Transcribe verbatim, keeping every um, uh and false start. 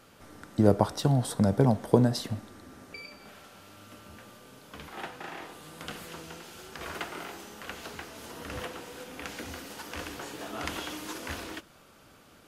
Il va partir en ce qu'on appelle en pronation.